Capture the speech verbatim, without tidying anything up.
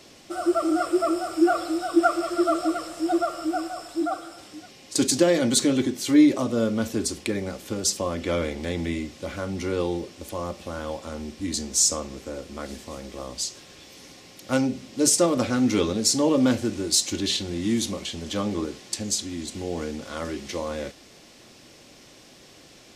So today I'm just going to look at three other methods of getting that first fire going, namely the hand drill, the fire plough and using the sun with a magnifying glass. And let's start with the hand drill, and it's not a method that's traditionally used much in the jungle. It tends to be used more in arid, drier